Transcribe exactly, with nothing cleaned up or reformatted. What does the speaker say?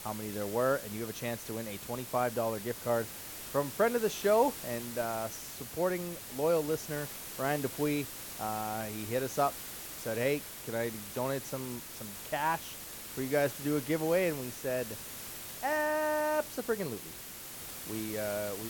how many there were, and you have a chance to win a twenty-five dollar gift card from a friend of the show and uh, supporting loyal listener, Ryan Dupuis. Uh, he hit us up, said, hey, can I donate some, some cash for you guys to do a giveaway? And we said, abso-freaking-lutely. We, uh, we